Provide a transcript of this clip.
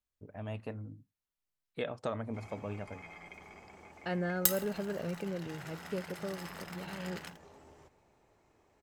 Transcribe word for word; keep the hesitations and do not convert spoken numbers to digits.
الاماكن. ايه اكتر اماكن بتفضليها طيب؟ انا برضو بحب الاماكن الهاديه كده والطبيعه